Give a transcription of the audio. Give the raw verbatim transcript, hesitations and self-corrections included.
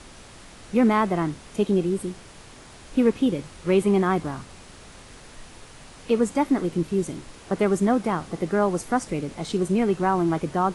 You're mad that I'm taking it easy? He repeated, raising an eyebrow. It was definitely confusing, but there was no doubt that the girl was frustrated as she was nearly growling like a dog